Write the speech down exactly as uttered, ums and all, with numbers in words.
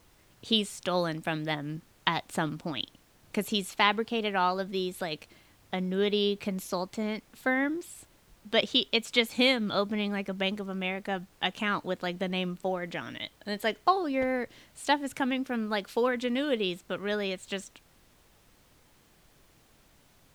he's stolen from them at some point. Because he's fabricated all of these, like, annuity consultant firms. But he it's just him opening, like, a Bank of America account with, like, the name Forge on it. And it's like, oh, your stuff is coming from, like, Forge annuities. But really, it's just